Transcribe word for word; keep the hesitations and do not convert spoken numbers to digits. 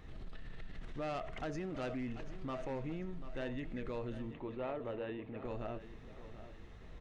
و از این قبیل مفاهیم در یک نگاه زودگذر و در یک نگاه